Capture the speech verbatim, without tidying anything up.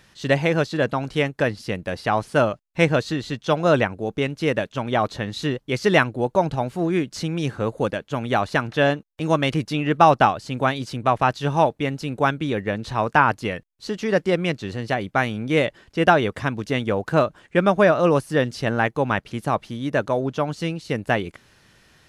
使得黑河市的冬天更显得萧瑟。黑河市是中俄两国边界的重要城市，也是两国共同富裕、亲密合伙的重要象征。英国媒体近日报道，新冠疫情爆发之后，边境关闭，人潮大减，市区的店面只剩下一半营业，街道也看不见游客。原本会有俄罗斯人前来购买皮草皮衣的购物中心，现在也